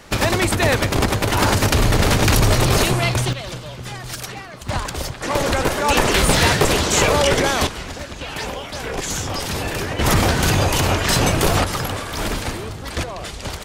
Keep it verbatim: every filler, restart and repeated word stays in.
Enemy standing! Two wrecks available. Crawler got a shot! Crawler down!